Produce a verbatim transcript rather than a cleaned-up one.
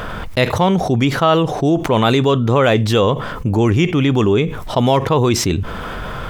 এখন সুবিশাল সুপ্ৰণালীবদ্ধ ৰাজ্য গঢ়ি তুলিবলৈ সমৰ্থ হৈছিল।